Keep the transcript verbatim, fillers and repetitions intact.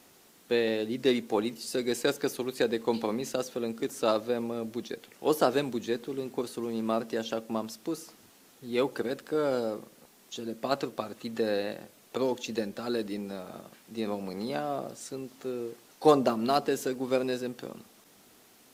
pe liderii politici să găsească soluția de compromis astfel încât să avem bugetul. O să avem bugetul în cursul lunii martie, așa cum am spus. Eu cred că cele patru partide pro-occidentale din, din România sunt condamnate să guverneze împreună.